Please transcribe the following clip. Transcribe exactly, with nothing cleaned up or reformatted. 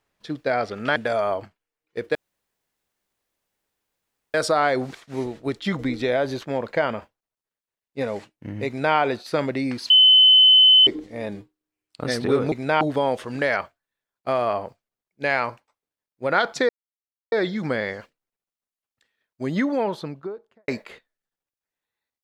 two thousand nine. Uh, if that, that's all right with, with you, B J, I just want to kind of, you know, mm-hmm. acknowledge some of these, and Let's and we'll move on from there. Uh, now, when I tell you, man, when you want some good cake,